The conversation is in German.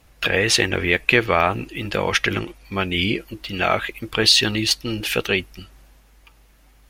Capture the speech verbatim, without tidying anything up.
Drei seiner Werke waren in der Ausstellung Manet und die Nachimpressionisten vertreten.